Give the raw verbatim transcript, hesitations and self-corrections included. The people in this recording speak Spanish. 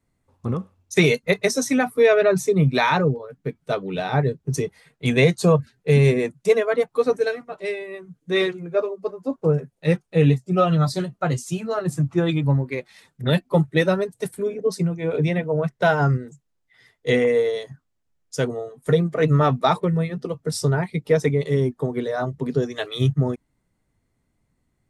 ¿o no? Sí, e- esa sí la fui a ver al cine, y claro, espectacular. Sí. Y de hecho, eh, tiene varias cosas de la misma, eh, del Gato con Botas dos, pues es- el estilo de animación es parecido en el sentido de que como que no es completamente fluido, sino que tiene como esta, mm, eh, o sea, como un frame rate más bajo el movimiento de los personajes que hace que eh, como que le da un poquito de dinamismo